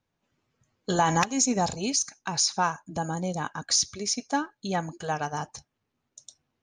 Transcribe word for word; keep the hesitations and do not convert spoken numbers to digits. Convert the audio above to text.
L'anàlisi de risc es fa de manera explícita i amb claredat.